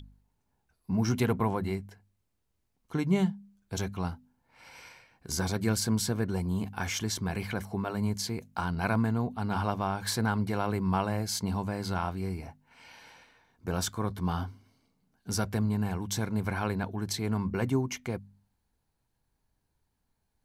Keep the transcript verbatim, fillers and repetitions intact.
Můžu tě doprovodit? Klidně, řekla. Zařadil jsem se vedle ní a šli jsme rychle v chumelenici a na ramenou a na hlavách se nám dělaly malé sněhové závěje. Byla skoro tma. Zatemněné lucerny vrhaly na ulici jenom bledoučké